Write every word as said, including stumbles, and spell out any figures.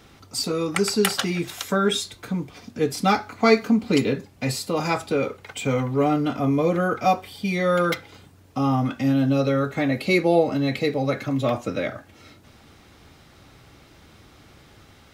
So this is the first, compl it's not quite completed. I still have to, to run a motor up here um, and another kind of cable and a cable that comes off of there.